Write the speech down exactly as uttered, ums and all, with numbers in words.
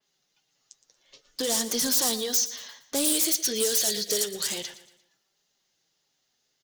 Durante esos años, Davis estudió salud de la mujer.